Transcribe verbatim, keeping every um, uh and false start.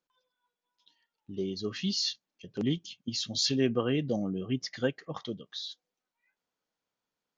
Les offices, catholiques, y sont célébrés dans le rite grec orthodoxe.